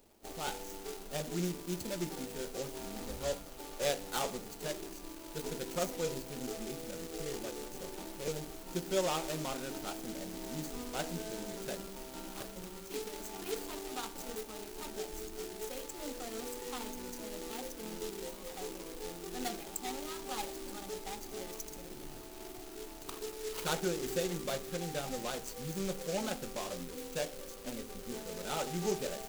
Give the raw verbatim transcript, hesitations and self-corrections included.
class. And we need each and every teacher or student to help out with this checklist. Just with the trustworthy students in each and every period, like yourself and Taylor, to fill out and monitor the classroom and use the classroom student in the setting. So we've talked about this before in your podcast. Stay tuned for those classes for the best students in the area. Remember, turning off lights is one of the best ways to save money. Calculate your savings by turning down the lights using the form at the bottom of the checklist. And if you do fill it out, you will get a